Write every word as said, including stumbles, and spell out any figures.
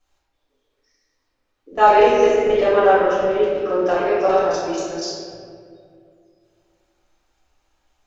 David decide llamar a Rosemary y contarle todas las pistas.